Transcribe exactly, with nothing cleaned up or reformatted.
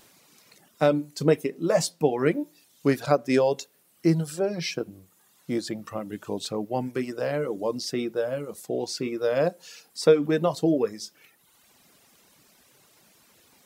Um, to make it less boring, we've had the odd inversion using primary chords. So a one B there, a one C there, a four C there. So we're not always